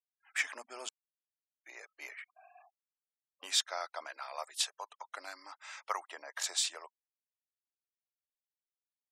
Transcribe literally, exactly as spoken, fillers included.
Všechno bylo je běžné. Nízká kamenná lavice pod oknem, proutěné křesílko,